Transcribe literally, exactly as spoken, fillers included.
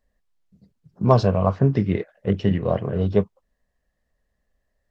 Más a la gente que hay que ayudarla y hay que